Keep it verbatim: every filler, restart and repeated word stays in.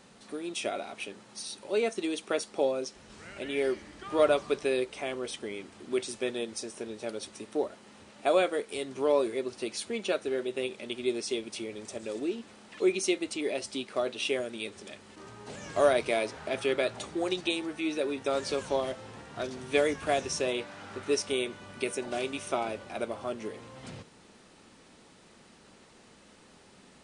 screenshot option. All you have to do is press pause, and you're brought up with the camera screen, which has been in since the Nintendo sixty-four. However, in Brawl, you're able to take screenshots of everything, and you can either save it to your Nintendo Wii, or you can save it to your S D card to share on the internet. Alright guys, after about twenty game reviews that we've done so far, I'm very proud to say that this game gets a ninety-five out of one hundred.